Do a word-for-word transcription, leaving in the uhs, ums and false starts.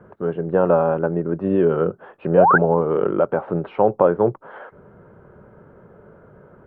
Ouais, j'aime bien la, la mélodie, euh, j'aime bien comment euh, la personne chante, par exemple.